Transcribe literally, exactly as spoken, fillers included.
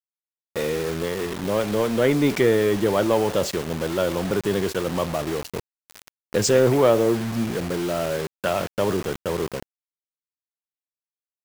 Eh, no, no, no hay ni que llevarlo a votación, en verdad. El hombre tiene que ser el más valioso. Ese jugador, en verdad, está, está brutal, está brutal.